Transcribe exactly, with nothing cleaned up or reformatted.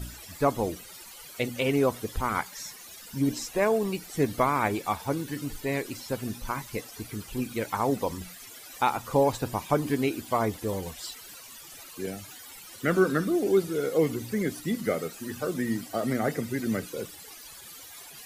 double in any of the packs, you would still need to buy one hundred thirty-seven packets to complete your album at a cost of one hundred eighty-five dollars. Yeah. Remember, remember what was the, oh, the thing is Steve got us. We hardly, I mean, I completed my set.